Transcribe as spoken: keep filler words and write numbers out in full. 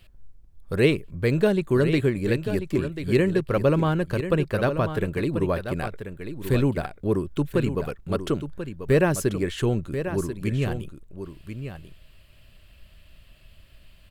ரே பெங்காலி குழந்தைகள் இலக்கியத்தில் இரண்டு பிரபலமான கற்பனை கதாபாத்திரங்களை உருவாக்கினார், ஃபெலுடா ஒரு துப்பறிபவர் மற்றும் பேராசிரியர் ஷோங்கு ஒரு விஞ்ஞானி.